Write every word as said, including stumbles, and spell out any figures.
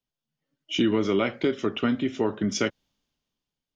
She was elected for twenty-four consecutive